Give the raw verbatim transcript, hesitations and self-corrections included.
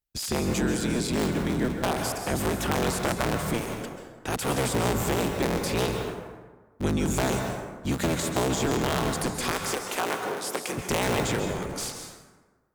The same jersey as you to be your best every time you step on the field. That's why there's no vape in a team. When you vape, you can expose your lungs to toxic chemicals that can damage your lungs.